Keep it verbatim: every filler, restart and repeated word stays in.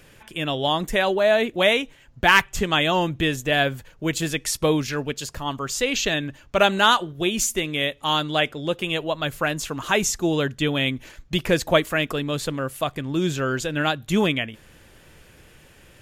in a long tail way, way back to my own biz dev, which is exposure, which is conversation, but I'm not wasting it on like looking at what my friends from high school are doing, because quite frankly, most of them are fucking losers and they're not doing anything.